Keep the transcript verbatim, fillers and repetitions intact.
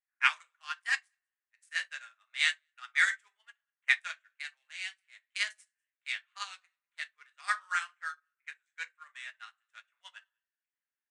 out of context and said that a, a man who's not married to a woman can't touch her, can't hold hands, can't kiss, can't hug, can't put his arm around her because it's good for a man not to touch a woman.